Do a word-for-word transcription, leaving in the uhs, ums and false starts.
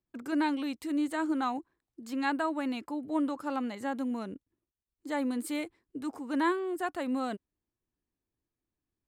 गोनां लैथोनि जाहोनाव दिङा दावबायनायखौ बन्द खालामनाय जादोंमोन, जाय मोनसे दुखु गोनां जाथायमोन।